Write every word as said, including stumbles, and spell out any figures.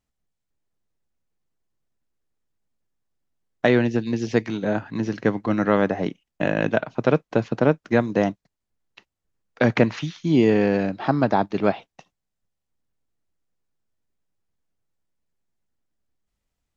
ايوه، نزل نزل سجل، آه، نزل جاب الجون الرابع، ده حقيقي. آه، لا، فترات فترات جامده يعني. آه، كان في آه، محمد عبد الواحد.